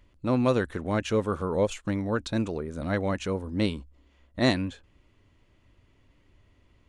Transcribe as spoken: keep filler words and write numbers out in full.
No mother could watch over her offspring more tenderly than I watch over me, and